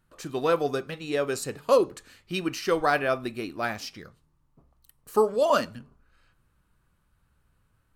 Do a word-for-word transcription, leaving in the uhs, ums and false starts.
to the level that many of us had hoped he would show right out of the gate last year. For one,